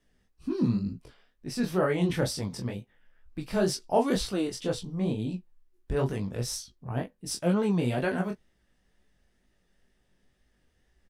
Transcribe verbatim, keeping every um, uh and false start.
Hmm, this is very interesting to me, because obviously it's just me building this, right? It's only me. I don't have a